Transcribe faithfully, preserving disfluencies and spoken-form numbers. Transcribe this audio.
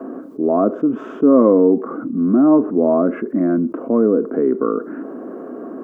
lots of soap, mouthwash, and toilet paper.